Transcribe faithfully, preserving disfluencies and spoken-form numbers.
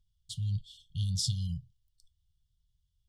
one. And so